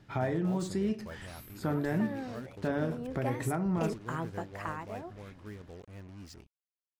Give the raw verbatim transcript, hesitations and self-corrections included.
Heilmusik, sondern da, bei der Klangmasse